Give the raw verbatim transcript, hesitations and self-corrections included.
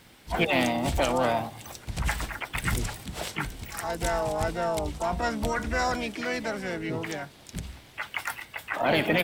आ जाओ आ जाओ वापस बोट पे और निकलो इधर से, अभी हो गया। अरे इतने